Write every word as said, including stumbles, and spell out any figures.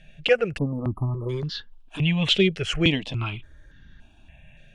Give them to me, Rains, and you will sleep the sweeter tonight.